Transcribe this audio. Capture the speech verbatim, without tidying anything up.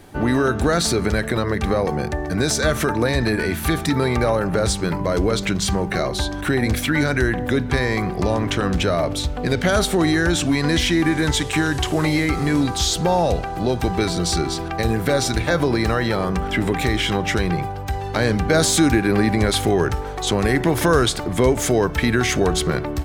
We were aggressive in economic development, and this effort landed a fifty million dollars investment by Western Smokehouse, creating three hundred good-paying, long-term jobs. In the past four years, we initiated and secured twenty-eight new small local businesses and invested heavily in our young through vocational training. I am best suited in leading us forward, so on April first, vote for Peter Schwartzman.